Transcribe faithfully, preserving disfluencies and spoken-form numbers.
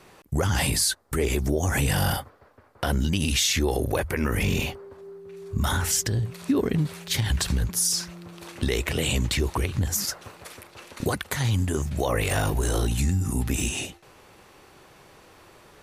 Rise, brave warrior. Unleash your weaponry. Master your enchantments. Lay claim to your greatness. What kind of warrior will you be?